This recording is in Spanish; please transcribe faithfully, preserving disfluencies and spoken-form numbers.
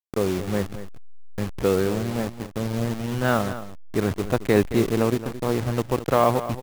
dentro de un mes, dentro de un mes, nada. Y resulta que él, él ahorita está viajando por trabajo